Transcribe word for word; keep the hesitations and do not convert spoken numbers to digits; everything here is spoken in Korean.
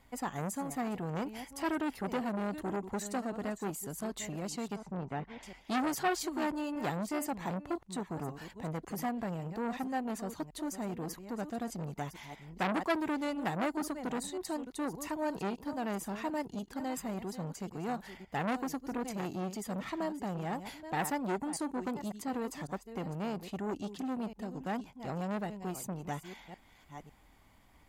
에서 안성 사이로는 차로를 교대하며 도로 보수 작업을 하고 있어서 주의하셔야겠습니다. 이후 서울시구간인 양재에서 반포 쪽으로, 반대 부산 방향도 한남에서 서초 사이로 속도가 떨어집니다. 남부권으로는 남해고속도로 순천 쪽 창원 일 터널에서 하만 이 터널 사이로 정체고요. 남해고속도로 제일 지선 하만 방향 마산 요금소 부근 이 차로의 작업 때문에 뒤로 이 킬로미터 구간 영향을 받고 있습니다.